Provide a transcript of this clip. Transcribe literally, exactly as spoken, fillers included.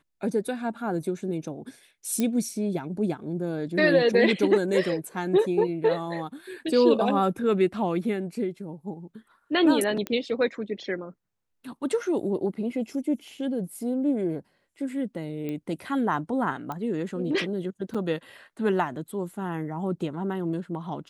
而且最害怕的就是那种西不西洋不洋的，就是中不中的那种餐厅，你知道吗？就啊特别讨厌这种。那你呢？你平时会出去吃吗？我就是我我平时出去吃的几率。就是得得看懒不懒吧，就有些时候你真的就是特别特别懒得做饭，然后点外卖又没有什么好